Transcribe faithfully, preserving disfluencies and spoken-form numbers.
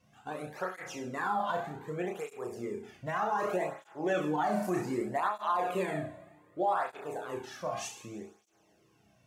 I encourage you. Now I can communicate with you. Now I can live life with you. Now I can. Why? Because I trust you.